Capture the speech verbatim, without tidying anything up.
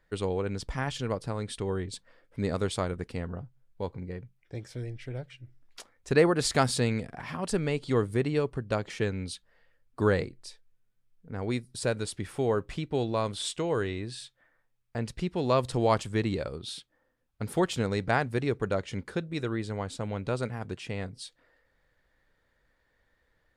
years old and is passionate about telling stories from the other side of the camera. Welcome, Gabe. Thanks for the introduction. Today we're discussing how to make your video productions great. Now, we've said this before, people love stories and people love to watch videos. Unfortunately, bad video production could be the reason why someone doesn't have the chance